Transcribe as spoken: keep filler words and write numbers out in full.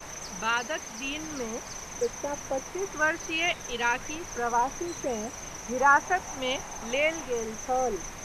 बादक दिन में एकटा पच्चीस वर्षीय इराकी प्रवासी के हिरासत में लेल गेल छल।